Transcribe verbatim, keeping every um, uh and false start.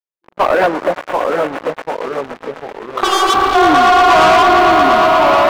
Họ là một cái họ là một cái họ là một cái họ là